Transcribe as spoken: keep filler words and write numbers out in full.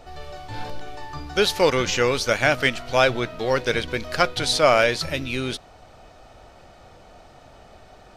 This photo shows the half-inch plywood board that has been cut to size and used